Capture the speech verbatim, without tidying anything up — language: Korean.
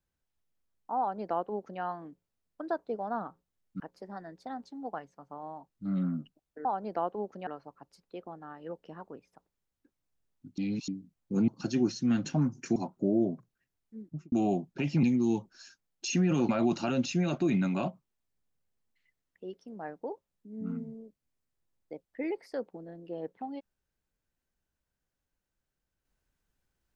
아, 아니, 나도 그냥 혼자 뛰거나 같이 사는 친한 친구가 있어서, 음, 아, 아니, 나도 그냥 불러서 같이 뛰거나 이렇게 하고 있어. 이 운 가지고 있으면 참 좋을 것 같고, 음. 혹시 뭐, 베이킹도 취미로 말고 다른 취미가 또 있는가? 베이킹 말고, 음, 음, 넷플릭스 보는 게 평일,